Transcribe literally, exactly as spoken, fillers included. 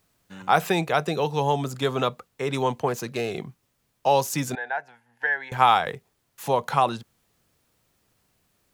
Mm-hmm. I think I think Oklahoma's given up eighty-one points a game all season, and that's very high for a college.